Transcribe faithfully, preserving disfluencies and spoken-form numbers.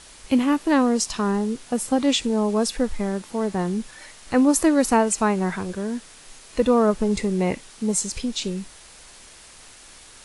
In half an hour's time a sluttish meal was prepared for them, and whilst they were satisfying their hunger, the door opened to admit Missus Peachey.